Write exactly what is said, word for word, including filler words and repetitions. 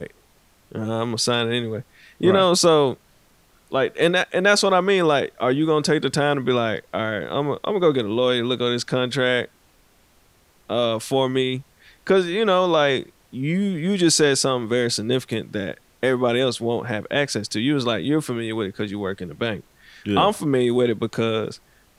Uh, I'm gonna sign it anyway. You right. know, so like, and that, and that's what I mean. Like, are you gonna take the time to be like, all right, I'm a, I'm gonna go get a lawyer to look on this contract uh, for me? Because you know, like you you just said something very significant that everybody else won't have access to. You was like, you're familiar with it because you work in the bank. Yeah. I'm familiar with it because